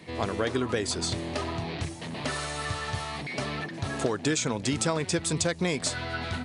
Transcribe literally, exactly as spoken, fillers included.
on a regular basis. For additional detailing tips and techniques,